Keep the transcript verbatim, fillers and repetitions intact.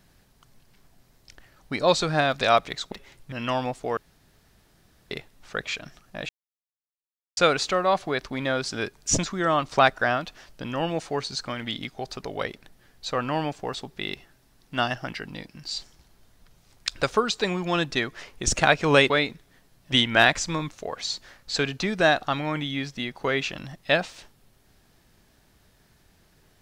We also have the objects in a normal for friction. So to start off with, we know that since we are on flat ground, the normal force is going to be equal to the weight. So our normal force will be nine hundred newtons. The first thing we want to do is calculate weight, the maximum force. So to do that, I'm going to use the equation F